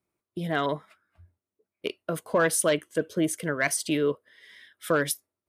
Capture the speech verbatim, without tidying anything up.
you know, of course, like, the police can arrest you for